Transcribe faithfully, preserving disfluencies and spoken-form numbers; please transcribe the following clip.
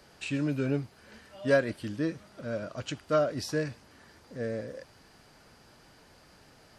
yirmi dönüm yer ekildi. E, açıkta ise e,